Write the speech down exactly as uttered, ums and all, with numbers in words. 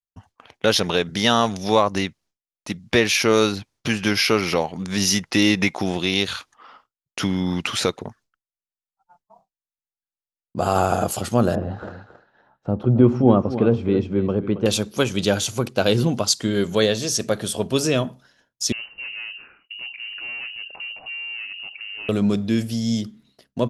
Là, j'aimerais bien voir des, des belles choses, plus de choses, genre visiter, découvrir, tout, tout ça, quoi. Bah, franchement, là, c'est un truc de fou, hein, parce que là, je vais, je vais me répéter à chaque fois, je vais dire à chaque fois que tu as raison, parce que voyager, c'est pas que se reposer, hein. C'est le mode de vie. Moi,